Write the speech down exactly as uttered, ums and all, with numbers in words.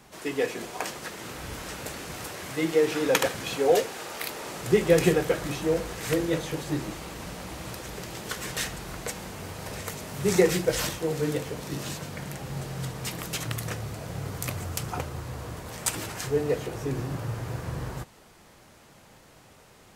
Dégager. Dégager la percussion. Dégager la percussion. Venir sur saisie. Dégager percussion. Venir sur saisie. Venir sur saisie.